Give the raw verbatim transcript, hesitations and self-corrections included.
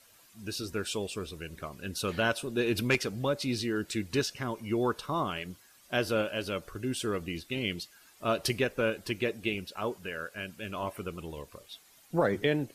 this is their sole source of income. And so that's what it makes it much easier to discount your time as a as a producer of these games uh, to get the to get games out there and, and offer them at a lower price. Right. And